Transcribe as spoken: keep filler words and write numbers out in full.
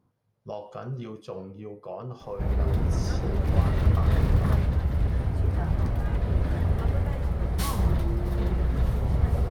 落緊要仲要趕去柴灣大排